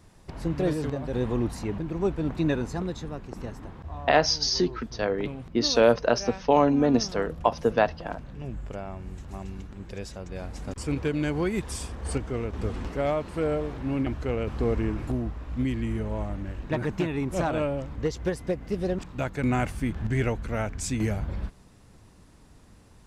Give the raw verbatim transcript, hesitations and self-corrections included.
Sunt treizeci de ani de Revoluție. Pentru voi, pentru tineri, înseamnă ceva chestia asta? As secretary, he served as the foreign minister of the Vatican. Nu prea m-am interesat de asta. Suntem nevoiți să călătorim, că altfel nu ne-am călătorit cu milioane. Pleacă tineri în țară. Deci perspectivele... Dacă n-ar fi birocrația.